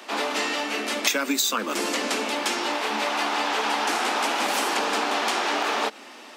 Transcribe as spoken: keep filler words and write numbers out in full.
Xavi Simon.